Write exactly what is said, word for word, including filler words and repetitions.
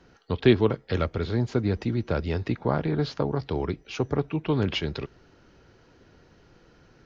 Notevole è la presenza di attività di antiquari e restauratori, soprattutto nel centro.